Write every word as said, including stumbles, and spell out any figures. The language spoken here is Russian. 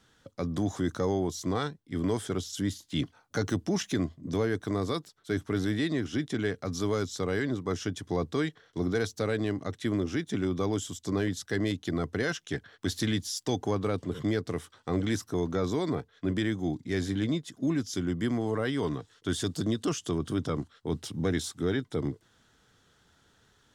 от двухвекового сна и вновь расцвести. Как и Пушкин, два века назад в своих произведениях жители отзываются о районе с большой теплотой. Благодаря стараниям активных жителей удалось установить скамейки на пряжке, постелить сто квадратных метров английского газона на берегу и озеленить улицы любимого района. То есть это не то, что вот вы там, вот Борис говорит там,